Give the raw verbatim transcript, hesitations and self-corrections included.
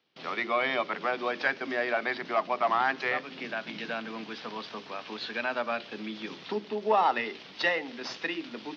Te lo dico io, per quelle duecentomila al mese più la quota mance. Ma perché la piglia tanto con questo posto qua? Fosse canata parte il migliore. Tutto uguale, gente, strill,